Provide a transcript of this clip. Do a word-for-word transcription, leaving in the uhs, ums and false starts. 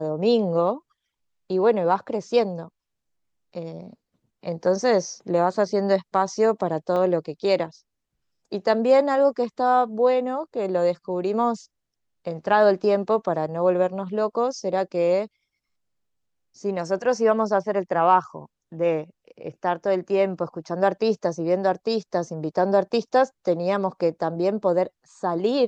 domingo, y bueno, y vas creciendo. Eh, entonces le vas haciendo espacio para todo lo que quieras. Y también algo que está bueno, que lo descubrimos entrado el tiempo para no volvernos locos, era que si nosotros íbamos a hacer el trabajo de estar todo el tiempo escuchando artistas y viendo artistas, invitando artistas, teníamos que también poder salir